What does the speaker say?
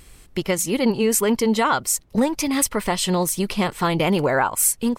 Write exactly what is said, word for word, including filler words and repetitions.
Because you didn't use LinkedIn Jobs. LinkedIn has professionals you can't find anywhere else, including